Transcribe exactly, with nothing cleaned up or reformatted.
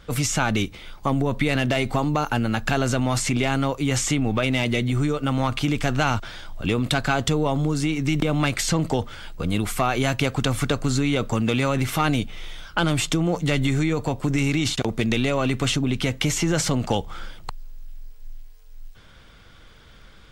ufisadi. Wambua pia anadai kwamba ana nakala za mawasiliano ya simu baina ya jaji huyo na mawakili kadhaa waliomtaka atoe uamuzi dhidi ya Mike Sonko kwenye rufaa yake ya kutafuta kuzuia kuondolewa wadhifani. Anamshtumu jaji huyo kwa kudhihirisha upendeleo aliposhughulikia kesi za Sonko.